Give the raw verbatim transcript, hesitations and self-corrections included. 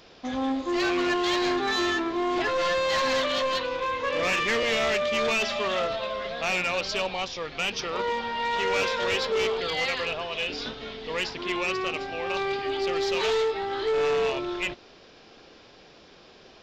Alright, here we are in Key West for, a, I don't know, a Sail Monster Adventure. Key West Race Week, or whatever the hell it is. The race to Key West out of Florida, Sarasota. Um, in